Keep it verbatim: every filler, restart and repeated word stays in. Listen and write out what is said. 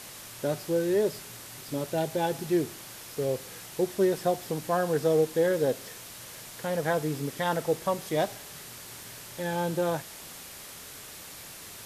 that's what it is. It's not that bad to do. So hopefully this helps some farmers out there that kind of have these mechanical pumps yet. And uh,